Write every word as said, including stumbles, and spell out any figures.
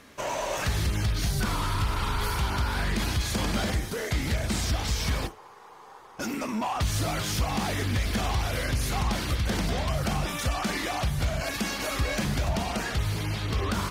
And the monsters try and they got inside, but they weren't until you fit. They're ignored.